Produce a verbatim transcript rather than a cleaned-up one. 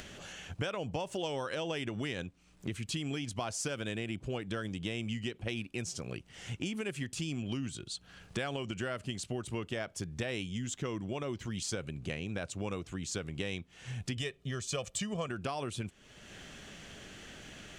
Bet on Buffalo or L A to win. If your team leads by seven at any point during the game, you get paid instantly, even if your team loses. Download the DraftKings Sportsbook app today. Use code ten thirty-seven game. That's ten thirty-seven game to get yourself two hundred dollars in